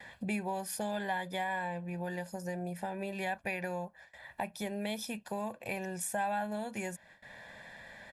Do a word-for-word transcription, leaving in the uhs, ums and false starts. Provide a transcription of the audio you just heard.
Vivo sola ya, vivo lejos de mi familia, pero aquí en México el sábado diez